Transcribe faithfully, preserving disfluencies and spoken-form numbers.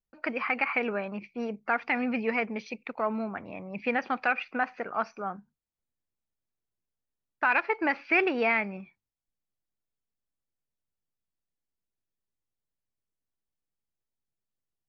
التيك توك دي حاجة حلوة، يعني في بتعرف تعمل فيديوهات، مش تيك توك عموما، يعني في ناس ما بتعرفش تمثل اصلا. تعرفي تمثلي يعني؟